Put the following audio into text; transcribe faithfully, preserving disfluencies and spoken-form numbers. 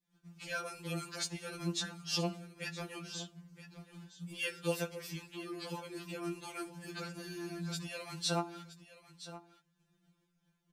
que abandonan Castilla-La Mancha son españoles y el doce por ciento de los jóvenes que abandonan Castilla-La Mancha